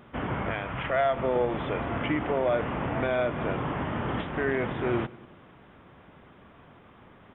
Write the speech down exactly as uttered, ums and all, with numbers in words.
and travels and people I've met and experiences.